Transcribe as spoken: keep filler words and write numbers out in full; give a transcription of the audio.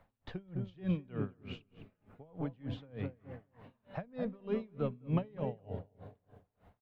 two genders, what would you say? How many believe the male